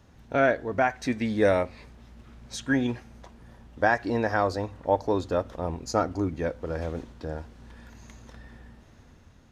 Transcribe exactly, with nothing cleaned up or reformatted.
Alright, we're back to the uh, screen, back in the housing, all closed up. Um, it's not glued yet, but I haven't uh,